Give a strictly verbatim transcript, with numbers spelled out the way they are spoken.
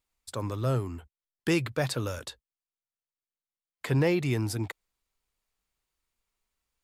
on the loan. Big bet alert. Canadians and